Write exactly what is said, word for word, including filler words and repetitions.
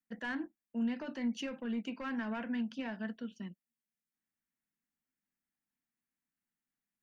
Bertan, uneko tentsio politikoa nabarmenki agertu zen.